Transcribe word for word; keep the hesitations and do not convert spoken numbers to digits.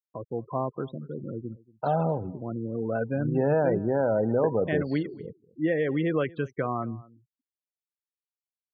Puzzle Pop or something, like in oh, twenty eleven. Yeah, yeah, I know about and this. And we, yeah, yeah, we had like just gone